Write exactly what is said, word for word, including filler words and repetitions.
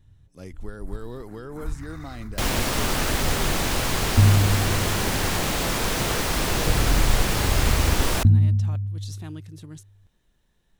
Like, where, where, where, where was your mind at? And I had taught, which is family consumers.